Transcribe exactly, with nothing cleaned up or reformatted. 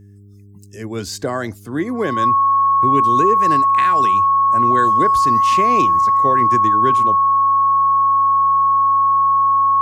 It was starring three women who would live in an alley and wear whips and chains, according to the original